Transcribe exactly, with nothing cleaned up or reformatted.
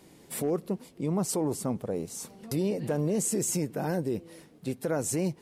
conforto e uma soloção para isso. E da necessidade de trazer